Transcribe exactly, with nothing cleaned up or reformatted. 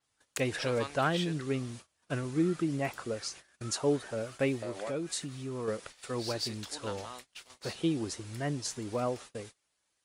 gave her a diamond ring and a ruby necklace and told her they would go to Europe for a wedding tour, for he was immensely wealthy.